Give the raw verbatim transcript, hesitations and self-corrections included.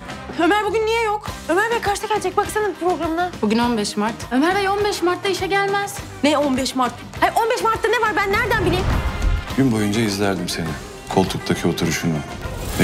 Ömer bugün niye yok? Ömer Bey kaçta gelecek? Baksana programına. Bugün on beş Mart. Ömer Bey on beş Mart'ta işe gelmez. Ne on beş Mart? Hayır on beş Mart'ta ne var? Ben nereden bileyim? Gün boyunca izlerdim seni. Koltuktaki oturuşunu.